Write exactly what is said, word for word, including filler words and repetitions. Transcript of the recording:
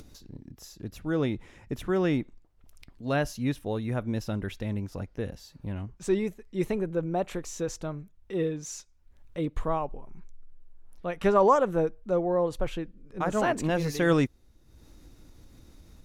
it's it's really it's really less useful. You have misunderstandings like this, you know. So you th- you think that the metric system is a problem, like because a lot of the the world, especially in the I don't necessarily.